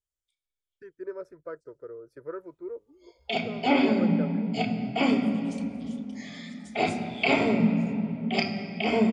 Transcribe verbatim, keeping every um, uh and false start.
Sí, tiene más impacto, pero si fuera el futuro, no, no haría buen cambio.